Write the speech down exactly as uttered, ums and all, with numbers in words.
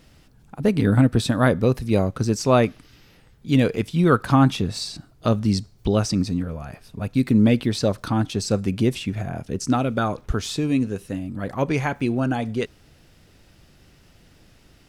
I think you're one hundred percent right, both of y'all, because it's like, you know, if you are conscious of these blessings in your life, like you can make yourself conscious of the gifts you have. It's not about pursuing the thing, right? I'll be happy when I get